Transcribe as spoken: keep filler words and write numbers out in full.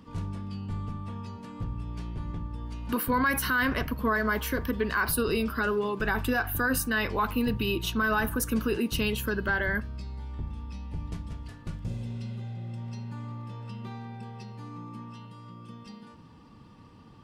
Before my time at Pecora, my trip had been absolutely incredible, but after that first night walking the beach, my life was completely changed for the better.